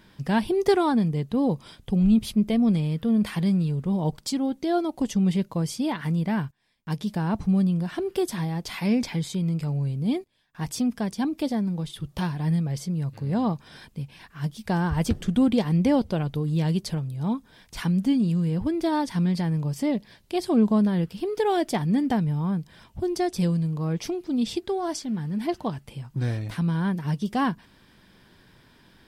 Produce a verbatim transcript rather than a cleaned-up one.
가 힘들어하는데도 독립심 때문에 또는 다른 이유로 억지로 떼어놓고 주무실 것이 아니라 아기가 부모님과 함께 자야 잘 잘 수 있는 경우에는 아침까지 함께 자는 것이 좋다라는 말씀이었고요. 네, 아기가 아직 두 돌이 안 되었더라도 이 아기처럼요. 잠든 이후에 혼자 잠을 자는 것을 깨서 울거나 이렇게 힘들어하지 않는다면 혼자 재우는 걸 충분히 시도하실 만은 할 것 같아요. 네. 다만 아기가